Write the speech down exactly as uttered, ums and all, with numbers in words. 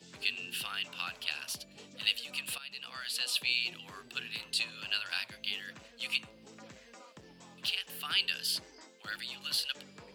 you can find podcasts. And if you can find an R S S feed or put it into another aggregator, you can you can't find us wherever you listen to